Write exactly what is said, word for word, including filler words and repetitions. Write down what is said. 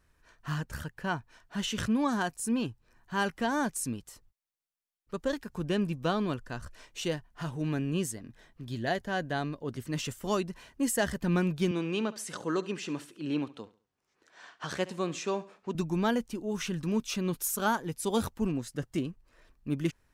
ההדחקה, השכנוע העצמי, ההלקאה העצמית. בפרק הקודם דיברנו על כך שההומניזם גילה את האדם עוד לפני שפרויד ניסח את המנגנונים הפסיכולוגיים שמפעילים אותו. החטא ועונשו הוא דוגמה לתיאור של דמות שנוצרה לצורך פולמוס דתי, מבלי